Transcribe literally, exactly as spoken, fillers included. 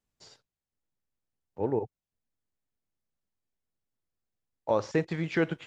Ô, louco. Ó, cento e vinte e oito